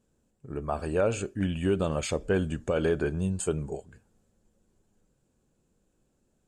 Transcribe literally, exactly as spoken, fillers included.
Le mariage eut lieu dans la chapelle du palais de Nymphenburg.